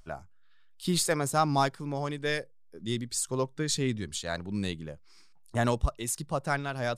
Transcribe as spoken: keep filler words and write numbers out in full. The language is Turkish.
Ki işte mesela Michael Mahoney de diye bir psikolog da şey diyormuş yani bununla ilgili. Yani o pa- eski paternler hayat